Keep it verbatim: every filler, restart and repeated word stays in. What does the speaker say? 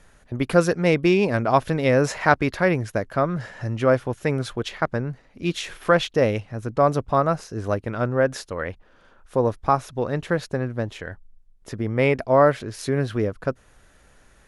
And because it may be, and often is, happy tidings that come, and joyful things which happen, each fresh day, as it dawns upon us, is like an unread story, full of possible interest and adventure, to be made ours as soon as we have cut